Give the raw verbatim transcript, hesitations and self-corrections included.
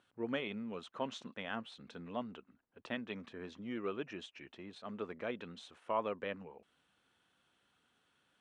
Romain was constantly absent in London, attending to his new religious duties under the guidance of Father Benwell.